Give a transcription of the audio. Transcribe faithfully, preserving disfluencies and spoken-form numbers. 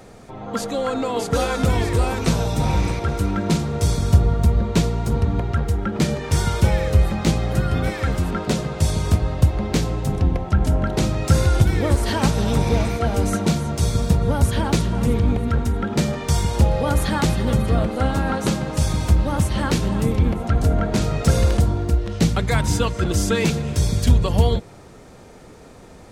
What's going on? What's going on? What's going on? What's happening with us? What's happening? What's happening, brothers? What's happening? I got something to say to the home.